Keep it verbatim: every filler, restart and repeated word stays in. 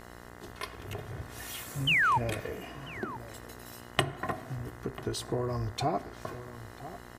Okay. Put this board on the top.